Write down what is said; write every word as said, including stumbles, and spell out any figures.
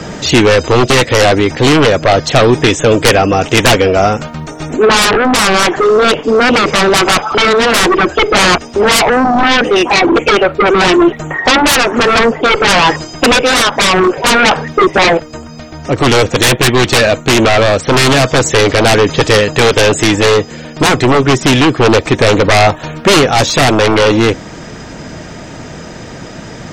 ရှိပဲဘုံကျဲခရပြီးကလေးငယ်အပါ၆ဦးသေဆုံးခဲ့တာမှာဒေသခံကလာရမှာကဒီနေ့ဒီနေ့လည်းတော့လာပြန်လာပြီးတော့ဖြစ်တာငါဦးမျိုးတွေကဖြစ်တယ်ပြောနေတယ်။ဘာမှမလုံးစေတာဒီနေ့တော့ပေါင်းဆောင်းလို့ပြတယ်။အခုလိုသတင်းပေးပို့ချက်အပြီးမှာတော့စနေညဖက်စင်ကဏ္ဍတွေဖြစ်တဲ့ဒိုတန်စီစဉ်နောက်ဒီမိုကရေစီလူ့ခွင့်နဲ့ခေတ်တိုင်းကပါပြည်အာရှနိုင်ငံရေး